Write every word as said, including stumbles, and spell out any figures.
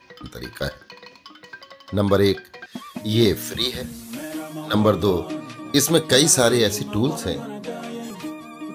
तरीका है। नंबर एक, ये फ्री है। नंबर दो, इसमें कई सारे ऐसे टूल्स हैं